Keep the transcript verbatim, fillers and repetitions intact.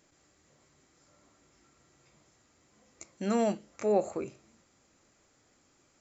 ну похуй